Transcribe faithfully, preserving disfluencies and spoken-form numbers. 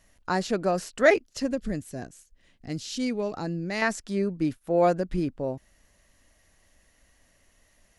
I shall go straight to the princess, and she will unmask you before the people."